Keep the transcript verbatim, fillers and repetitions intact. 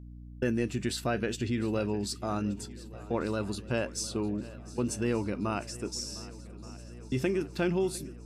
Then they introduce five extra hero levels and forty levels of pets, so once they all get maxed, it's... Do you think that Town Hall's